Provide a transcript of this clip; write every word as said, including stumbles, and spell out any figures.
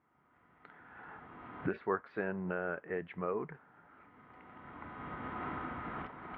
This works in uh, Edge mode.